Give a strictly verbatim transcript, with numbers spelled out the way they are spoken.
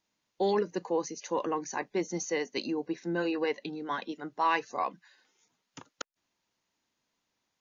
all of the courses taught alongside businesses that you will be familiar with and you might even buy from.